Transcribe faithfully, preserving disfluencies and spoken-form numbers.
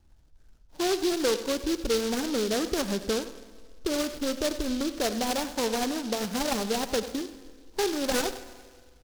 હું જે લોકોથી પ્રેરણા મેળવતો હતો તેઓ છેતરપિંડી કરનારા હોવાનું બહાર આવ્યા પછી હું નિરાશ